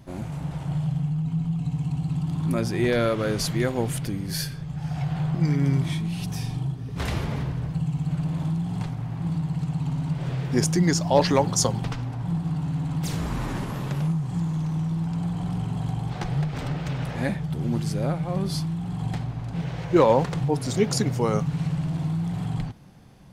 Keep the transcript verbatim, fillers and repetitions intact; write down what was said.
Was eher bei Sverhof ist. Hm. Geschichte. Das Ding ist arschlangsam. Hä? Da oben ist auch ein Haus? Ja, hast du das nicht gesehen vorher?